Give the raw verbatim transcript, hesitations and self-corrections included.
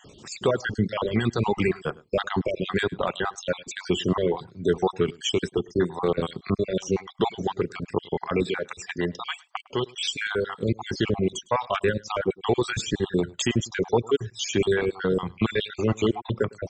Situația din Parlament în oglindă. Dacă în Parlament alianța cincizeci și nouă de voturi și respectiv nu ajung două voturi pentru alegerea președintelui, atunci în Consiliul Municipal alianța are douăzeci și cinci de voturi și nu le ajunge unul pentru a